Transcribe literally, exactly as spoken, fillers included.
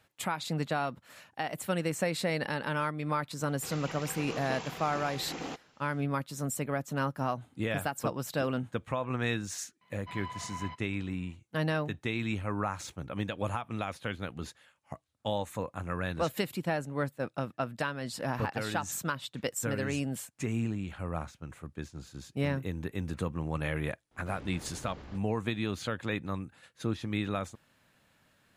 trashing the job. Uh, it's funny, they say, Shane, an, an army marches on his stomach. Obviously, uh, the far right army marches on cigarettes and alcohol. Yeah, because that's what was stolen. The problem is, uh, Ciara, this is a daily. I know the daily harassment. I mean, that what happened last Thursday night was awful and horrendous. Well, fifty thousand worth of, of, of damage, uh, a shop smashed to bits, smithereens. Daily harassment for businesses yeah. in, in, the, in the Dublin one area, and that needs to stop. More videos circulating on social media last night.